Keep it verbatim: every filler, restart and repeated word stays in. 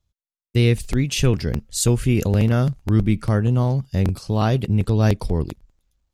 They have three children: Sophie Elena, Ruby Cardinal, and Clyde Nikolai Corley.